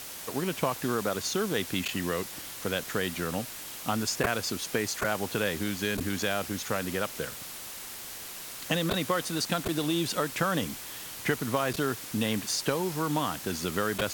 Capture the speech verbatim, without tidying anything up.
But we're going to talk to her about a survey piece she wrote for that trade journal on the status of space travel today. Who's in, who's out, who's trying to get up there. And in many parts of this country, the leaves are turning. TripAdvisor named Stowe, Vermont as the very best